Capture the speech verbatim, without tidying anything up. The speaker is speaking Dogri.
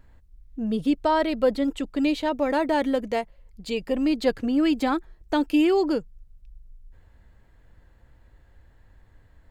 मिगी भारे बजन चुक्कने शा बड़ा डर लगदा ऐ। जेकर में जख्मी होई जांऽ तां केह् होग?